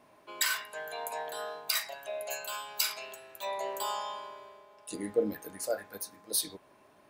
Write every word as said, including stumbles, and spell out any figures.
che vi permette di fare i pezzi di plastica